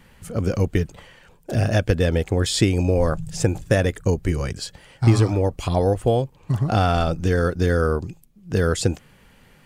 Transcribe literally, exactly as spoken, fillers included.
of the opiate uh, epidemic, and we're seeing more synthetic opioids. These uh-huh. are more powerful. Uh-huh. Uh, they're they're they're synthetic.